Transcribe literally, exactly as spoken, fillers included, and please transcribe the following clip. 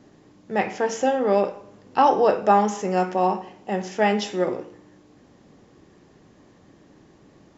MacPherson Road Outward Bound Singapore and French Road